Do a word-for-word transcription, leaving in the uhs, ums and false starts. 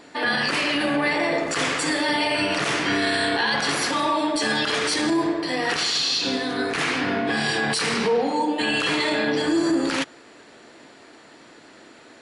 To hold me